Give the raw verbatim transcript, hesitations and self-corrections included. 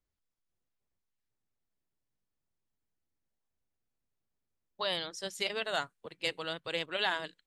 Bueno, eso sí es verdad, porque por, lo- por ejemplo la,